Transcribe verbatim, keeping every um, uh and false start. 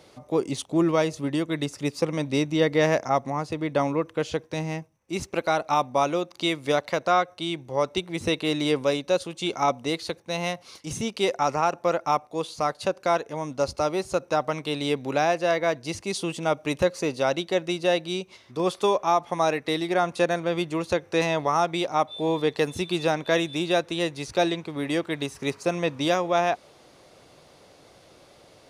आपको school wise video के description में दे दिया गया है, आप वहां से भी डाउनलोड कर सकते हैं। इस प्रकार आप बालोद के व्याख्याता की भौतिक विषय के लिए वरीयता सूची आप देख सकते हैं। इसी के आधार पर आपको साक्षात्कार एवं दस्तावेज सत्यापन के लिए बुलाया जाएगा, जिसकी सूचना पृथक से जारी कर दी जाएगी। दोस्तों, आप हमारे टेलीग्राम चैनल में भी जुड़ सकते हैं, वहां भी आपको वैकेंसी की जानकारी दी जाती है, जिसका लिंक वीडियो के डिस्क्रिप्शन में दिया हुआ है।